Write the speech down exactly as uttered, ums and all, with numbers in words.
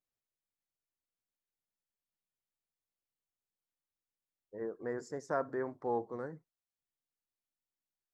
Meio, meio sem saber um pouco, né?